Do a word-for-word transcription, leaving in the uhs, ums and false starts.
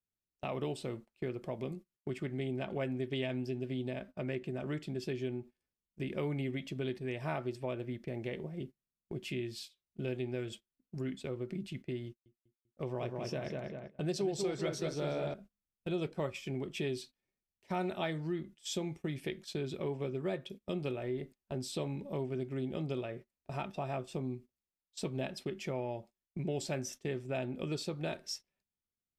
That would also cure the problem, which would mean that when the V Ms in the V net are making that routing decision, the only reachability they have is via the V P N gateway, which is learning those routes over B G P, over IPsec. And this and also this addresses also a, another question, which is, can I route some prefixes over the red underlay and some over the green underlay? Perhaps I have some subnets which are more sensitive than other subnets.